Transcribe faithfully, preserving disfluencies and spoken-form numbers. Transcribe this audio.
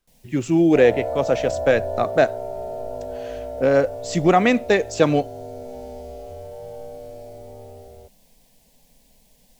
chiusure, che cosa ci aspetta? Beh, eh, sicuramente siamo